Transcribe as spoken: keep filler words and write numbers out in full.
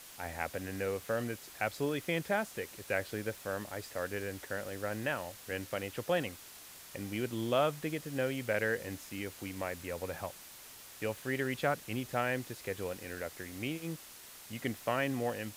I happen to know a firm that's absolutely fantastic. It's actually the firm I started and currently run now, Wren Financial Planning. And we would love to get to know you better and see if we might be able to help. Feel free to reach out anytime to schedule an introductory meeting. You can find more info